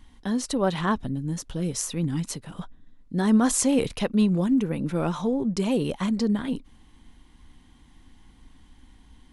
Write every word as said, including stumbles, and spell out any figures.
As to what happened in this place three nights ago, I must say it kept me wondering for a whole day and a night.